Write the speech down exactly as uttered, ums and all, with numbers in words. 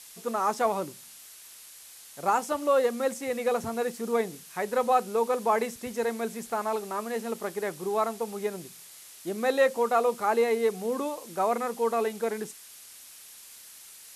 ఆశావాహులు. రాష్ట్రంలో ఎమ్మెల్సీ ఎన్నికల సందడి చురువైంది. Hyderabad local bodies teacher MLC స్థానాలకు నామినేషన్ల ప్రక్రియ గురువారంతో ముగియనుంది. ఎమ్మెల్యే కోటాలో ఖాళీ అయ్యే మూడు, గవర్నర్ కోటాలో ఇంకో రెండు